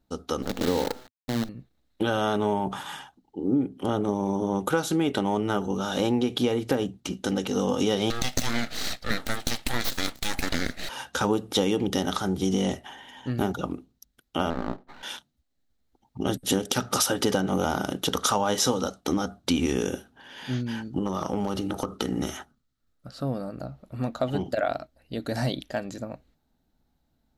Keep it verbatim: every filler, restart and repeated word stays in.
だったんだけど、うん。あの、うんあの、クラスメイトの女の子が演劇やりたいって言ったんだけど、いや、演劇かぶっちゃうよみたいな感じで、うん。なんか、あの、ちょ却下されてたのが、ちょっとかわいそうだったなっていううん。のが思い出に残ってんね。そうなんだ。まあ、かぶうん。ったら良くない感じの。